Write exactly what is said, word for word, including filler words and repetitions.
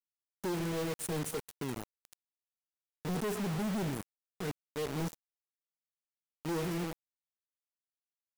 sense of feeling. That is the beginning of the